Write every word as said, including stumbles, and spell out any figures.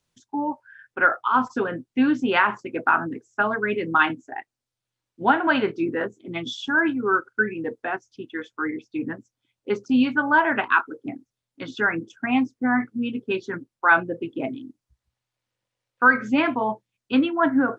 school, but are also enthusiastic about an accelerated mindset. One way to do this and ensure you are recruiting the best teachers for your students is to use a letter to applicants, ensuring transparent communication from the beginning. For example, anyone who